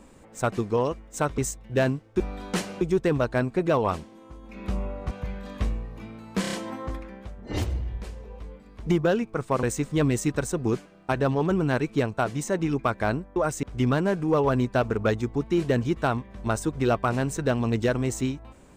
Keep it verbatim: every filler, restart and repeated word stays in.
satu gol, satu assist, dan tujuh tembakan ke gawang. Di balik performansifnya Messi tersebut, ada momen menarik yang tak bisa dilupakan, di mana dua wanita berbaju putih dan hitam masuk di lapangan sedang mengejar Messi.